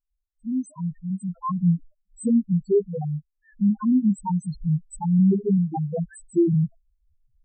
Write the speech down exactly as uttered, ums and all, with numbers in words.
Dies am Freitagabend, zehnten Februar, um einundzwanzig Uhr zwei Minuten bei Vox Süden.